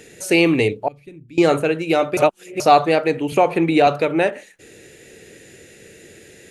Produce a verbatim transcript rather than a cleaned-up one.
Same name, option B answer है जी यहाँ पे। साथ में आपने दूसरा ऑप्शन भी याद करना है।